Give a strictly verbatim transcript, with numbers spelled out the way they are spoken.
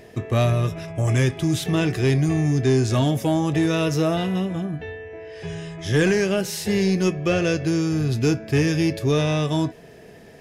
Par on est tous malgré nous des enfants du hasard. J'ai les racines baladeuses de territoire en